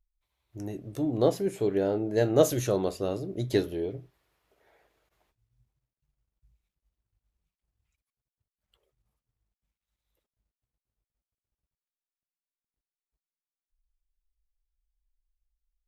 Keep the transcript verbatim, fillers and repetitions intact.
Ne, bu nasıl bir soru ya? Yani nasıl bir şey olması lazım? İlk kez duyuyorum.